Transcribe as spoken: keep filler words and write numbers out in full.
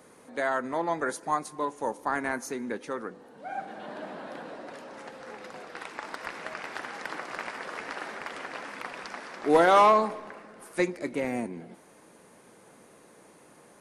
They are no longer responsible for financing the children. Well, think again.